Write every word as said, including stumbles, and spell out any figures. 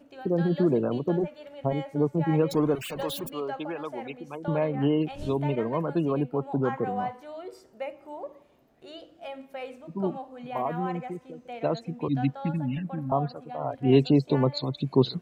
तुरंत ही लेगा वो तो हर दो तीन चीजें सोल्व कर सकता है। तो उसकी प्रायोरिटी भी अलग होगी कि भाई मैं ये जॉब नहीं करूंगा, मैं तो ये वाली पोस्ट पे जॉब करूंगा। बाद में कोई दिक्कत नहीं है, नाम से ये चीज तो मत सोच की कोशिश